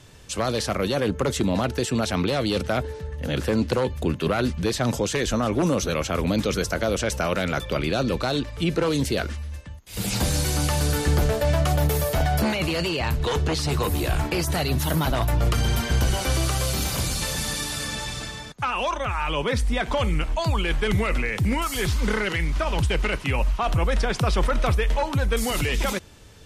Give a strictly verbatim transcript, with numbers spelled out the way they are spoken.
Se va a desarrollar el próximo martes una asamblea abierta en el Centro Cultural de San José. Son algunos de los argumentos destacados a esta hora en la actualidad local y provincial. Mediodía. COPE Segovia. Estar informado. Ahorra a lo bestia con Outlet del Mueble. Muebles reventados de precio. Aprovecha estas ofertas de Outlet del Mueble.